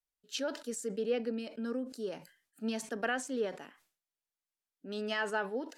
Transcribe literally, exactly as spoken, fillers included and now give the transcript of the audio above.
четки с оберегами на руке вместо браслета. «Меня зовут